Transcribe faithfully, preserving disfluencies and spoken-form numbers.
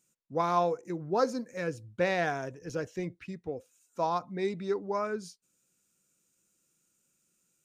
while it wasn't as bad as I think people thought maybe it was,